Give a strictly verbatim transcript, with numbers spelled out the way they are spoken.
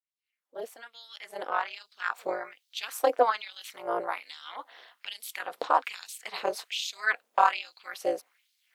Listenable is an audio platform just like the one you're listening on right now, but instead of podcasts, it has short audio courses